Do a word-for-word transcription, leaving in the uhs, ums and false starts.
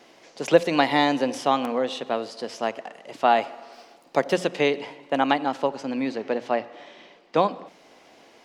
just lifting my hands in song and worship, I was just like, if I participate, then I might not focus on the music. But if I don't